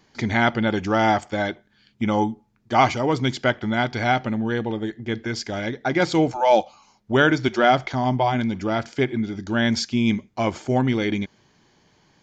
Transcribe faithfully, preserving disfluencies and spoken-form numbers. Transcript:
can happen at a draft that, you know, gosh, I wasn't expecting that to happen, and we're able to get this guy. I, I guess overall, where does the draft combine and the draft fit into the grand scheme of formulating